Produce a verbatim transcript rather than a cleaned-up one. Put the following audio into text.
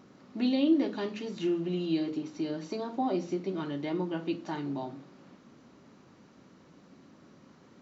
Belaying the country's Jubilee Year this year, Singapore is sitting on a demographic time bomb